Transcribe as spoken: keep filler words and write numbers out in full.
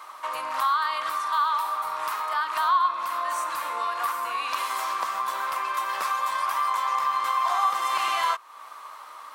In meinem Traum, da gab es nur noch dich.